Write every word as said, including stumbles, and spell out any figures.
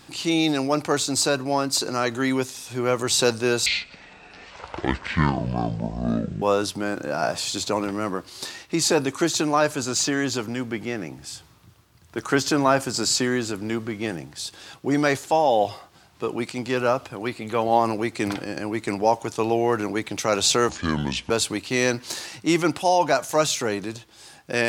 keen, and one person said once, and I agree with whoever said this. I can't remember who it was, man. I just don't remember. He said the Christian life is a series of new beginnings. The Christian life is a series of new beginnings. We may fall, but we can get up and we can go on and we can and we can walk with the Lord and we can try to serve Him as best we can. Even Paul got frustrated.